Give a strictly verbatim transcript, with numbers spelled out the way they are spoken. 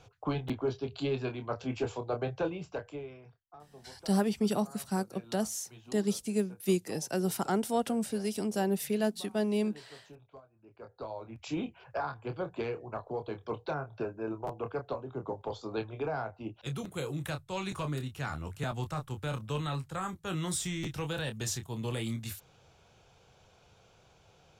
quindi queste chiese di matrice fondamentalista che Da habe ich mich auch gefragt, ob das der richtige Weg ist. Also Verantwortung für sich und seine Fehler zu übernehmen. Cattolici, anche perché una quota importante del mondo cattolico è composta da immigrati. E dunque un cattolico americano che ha votato per Donald Trump non si troverebbe, secondo lei, in difficoltà?